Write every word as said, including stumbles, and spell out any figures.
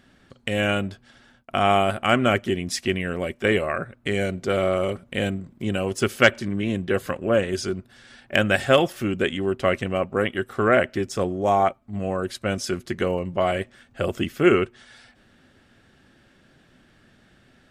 and uh, I'm not getting skinnier like they are, and uh, and you know it's affecting me in different ways. And and the health food that you were talking about, Brent, you're correct. It's a lot more expensive to go and buy healthy food.